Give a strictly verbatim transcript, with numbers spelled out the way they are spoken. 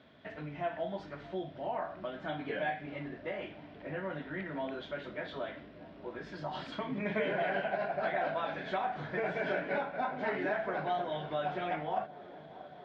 And we have almost like a full bar by the time we get yeah. back to the end of the day. And everyone in the green room, all the other special guests are like, well, this is awesome. I got a box of chocolates. Trade that for a bottle of uh, Johnny Walker.